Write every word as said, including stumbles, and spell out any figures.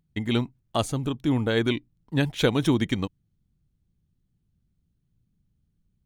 എങ്കിലും അസംതൃപ്തി ഉണ്ടായതിൽ ഞാൻ ക്ഷമ ചോദിക്കുന്നു.